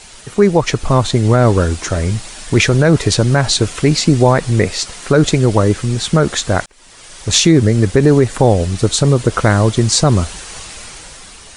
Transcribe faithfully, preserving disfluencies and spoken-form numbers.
If we watch a passing railroad train, we shall notice a mass of fleecy white mist floating away from the smokestack, assuming the billowy forms of some of the clouds in summer.